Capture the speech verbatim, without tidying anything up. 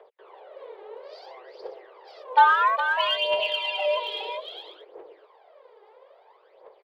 Starfish!